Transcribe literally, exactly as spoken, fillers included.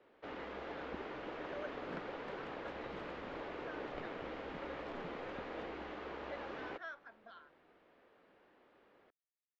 ในราคา ห้าพัน บาท